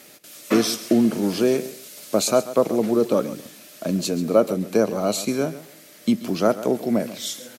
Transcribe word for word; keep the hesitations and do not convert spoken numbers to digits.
És un roser passat per laboratori, engendrat en terra àcida i posat al comerç.